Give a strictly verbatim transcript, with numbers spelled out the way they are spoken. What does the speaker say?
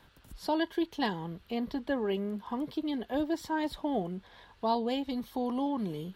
Solitary Clown entered the ring honking an oversized horn while waving forlornly.